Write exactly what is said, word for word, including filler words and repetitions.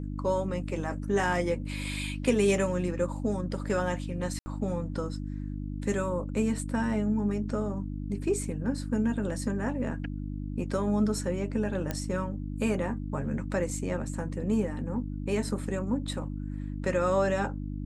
comen, que la playa, que leyeron un libro juntos, que van al gimnasio juntos. Pero ella está en un momento difícil, ¿no? Fue una relación larga y todo el mundo sabía que la relación era, o al menos parecía, bastante unida, ¿no? Ella sufrió mucho, pero ahora